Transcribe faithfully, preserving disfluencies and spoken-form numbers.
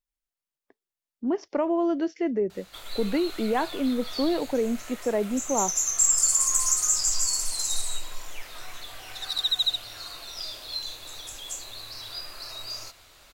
Ми спробували дослідити, куди і як інвестує український середній клас.